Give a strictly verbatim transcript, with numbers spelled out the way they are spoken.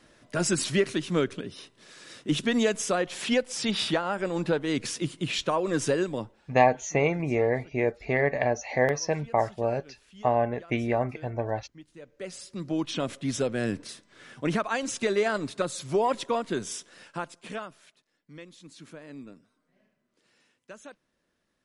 Das ist wirklich möglich. Ich bin jetzt seit vierzig Jahren unterwegs. Ich, ich staune selber. That same year, he appeared as Harrison Bartlett on The Young and the Restless. Mit der besten Botschaft dieser Welt. Und ich habe eins gelernt: Das Wort Gottes hat Kraft, Menschen zu verändern. Das hat